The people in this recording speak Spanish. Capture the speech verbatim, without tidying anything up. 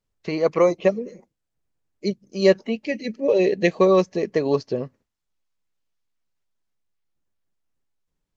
Sí, aprovechando. ¿Y, y a ti qué tipo de, de juegos te, te gustan?